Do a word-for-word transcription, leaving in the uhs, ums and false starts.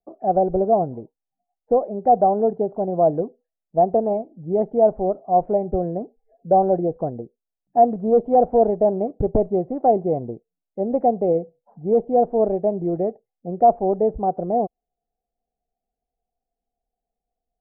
అవైలబుల్గా ఉంది. సో ఇంకా డౌన్లోడ్ చేసుకునే వాళ్ళు వెంటనే జిఎస్టీఆర్ ఫోర్ ఆఫ్లైన్ టూల్ని డౌన్లోడ్ చేసుకోండి అండ్ జిఎస్టీఆర్ ఫోర్ రిటర్న్ని ప్రిపేర్ చేసి ఫైల్ చేయండి. ఎందుకంటే GSTR four return due date ఇంకా ఫోర్ డేస్ మాత్రమే